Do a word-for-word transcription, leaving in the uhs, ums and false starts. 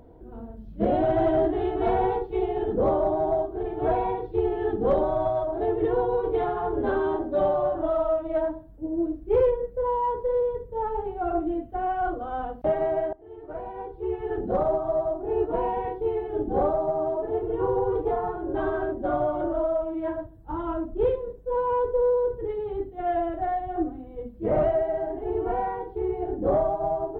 Щедрий вечір, добрий вечір, добрим людям на здоров'я. Усім садиця й облітала. Щедрий вечір, добрий вечір, добрим людям на здоров'я. А в тім саду три тереми. Щедрий вечір, добрий